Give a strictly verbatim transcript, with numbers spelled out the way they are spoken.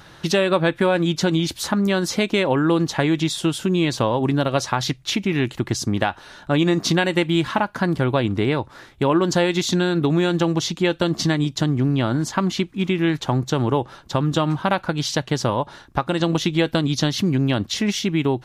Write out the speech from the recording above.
기자회가 발표한 이천이십삼 년 세계 언론 자유지수 순위에서 우리나라가 사십칠 위를 기록했습니다. 이는 지난해 대비 하락한 결과인데요. 이 언론 자유지수는 노무현 정부 시기였던 지난 이천육 년 삼십일 위를 정점으로 점점 하락하기 시작해서 박근혜 정부 시기였던 이천십육 년 칠십 위로